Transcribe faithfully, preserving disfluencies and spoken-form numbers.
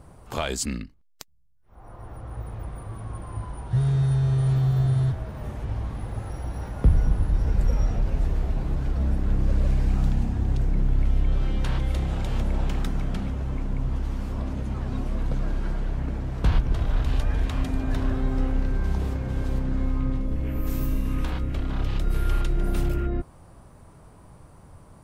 Preisen.